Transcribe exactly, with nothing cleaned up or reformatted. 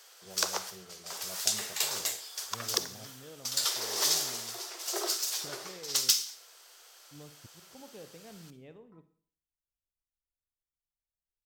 Ya le va a pedir la platánica a todos. Miedo a la muerte. Creo que no, como que le tengan miedo. Yo